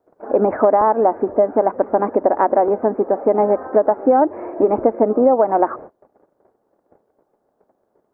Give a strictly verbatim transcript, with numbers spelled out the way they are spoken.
mejorar la asistencia a las personas que atraviesan situaciones de explotación, y en este sentido, bueno, la